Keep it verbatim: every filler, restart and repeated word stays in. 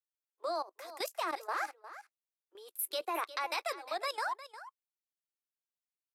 もう隠してあるわ。見つけたらあなたのものよ。